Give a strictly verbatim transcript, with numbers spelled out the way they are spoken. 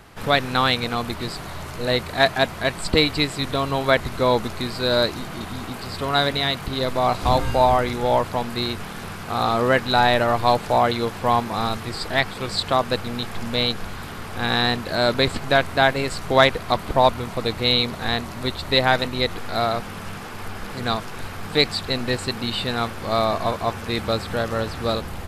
quite annoying, you know, because like at, at, at stages you don't know where to go, because uh, you, you just don't have any idea about how far you are from the uh, red light, or how far you're from uh, this actual stop that you need to make. And uh, basically that that is quite a problem for the game, and which they haven't yet uh, you know fixed in this edition of, uh, of, of the Bus Driver as well.